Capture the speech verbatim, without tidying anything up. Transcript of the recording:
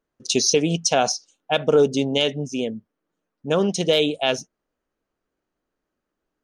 to Civitas Aberdeensienum, known today as